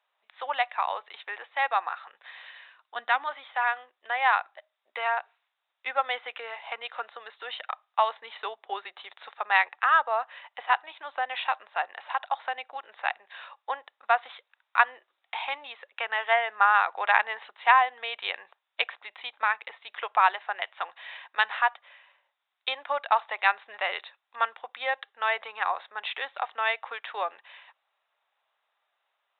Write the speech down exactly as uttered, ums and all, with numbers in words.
so lecker aus, ich will das selber machen. Und da muss ich sagen, naja, der übermäßige Handykonsum ist durchaus nicht so positiv zu vermerken. Aber es hat nicht nur seine Schattenseiten, es hat auch seine guten Seiten. Und was ich an Handys generell mag oder an den sozialen Medien explizit mag, ist die globale Vernetzung. Man hat Input aus der ganzen Welt. Man probiert neue Dinge aus. Man stößt auf neue Kulturen.